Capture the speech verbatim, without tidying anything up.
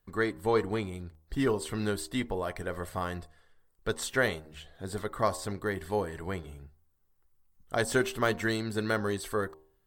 great void winging, peals from no steeple I could ever find, but strange, as if across some great void winging. I searched my dreams and memories for a